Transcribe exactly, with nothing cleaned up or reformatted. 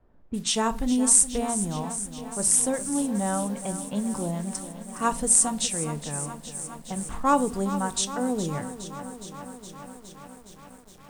The Japanese Spaniel was certainly known in England half a century ago, and probably much earlier.